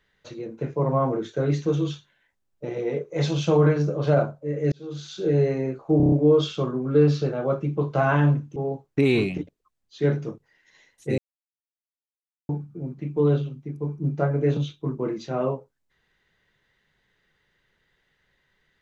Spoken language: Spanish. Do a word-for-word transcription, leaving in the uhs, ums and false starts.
la siguiente forma, hombre, usted ha visto esos, eh, esos sobres, o sea, eh, esos eh, jugos solubles en agua tipo Tang, tipo Sí, frutilla, ¿cierto? sí, Un tipo de esos, un tipo, un Tang de esos pulverizado,